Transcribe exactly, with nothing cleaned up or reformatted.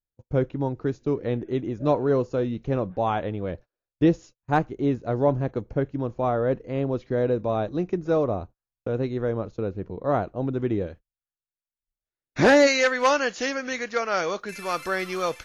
Pokemon Crystal, and it is not real, so you cannot buy it anywhere. This hack is a ROM hack of Pokemon Fire Red and was created by Link and Zelda. So thank you very much to those people. Alright, on with the video. Hey everyone, it's Team Amiga Jono. Welcome to my brand new L P